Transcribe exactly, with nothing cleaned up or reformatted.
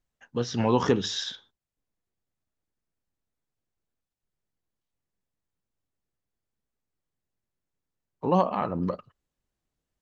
بس الموضوع خلص. الله اعلم بقى.